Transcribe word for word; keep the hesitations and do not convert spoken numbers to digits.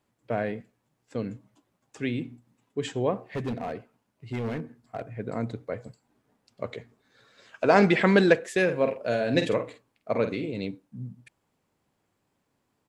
بايثون ثري وش هو hidden eye هي وين هذا hidden eye دوت بايثون. اوكي الان بيحمل لك سيرفر نجرك الردي يعني